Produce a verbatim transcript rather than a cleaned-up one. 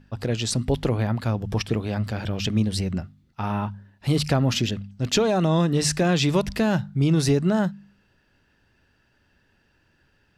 Akrát, že som po troch jamkách alebo po štyroch jamkách hral, že mínus jedna. A hneď kamoši, že no čo Jano, dneska životka? Mínus jedna?